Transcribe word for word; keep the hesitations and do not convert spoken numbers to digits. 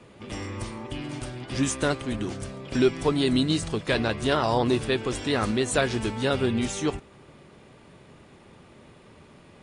Justin Trudeau, le Premier ministre canadien, a en effet posté un message de bienvenue sur